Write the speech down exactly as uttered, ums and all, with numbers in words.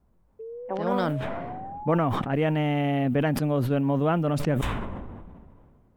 Egunon. Bueno, Arian e, bera entzungo zuen moduan, Donostiako